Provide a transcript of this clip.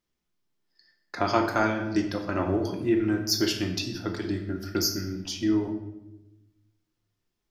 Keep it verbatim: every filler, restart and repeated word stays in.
Caracal liegt auf einer Hochebene zwischen den tiefer gelegenen Flüssen Jiu